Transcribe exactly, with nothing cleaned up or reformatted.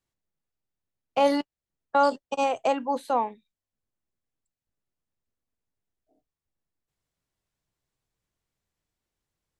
El, lo de- el buzón.